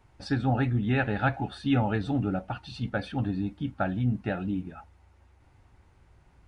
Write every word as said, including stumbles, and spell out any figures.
La saison régulière est raccourcie en raison de la participation des équipes à l'Interliga.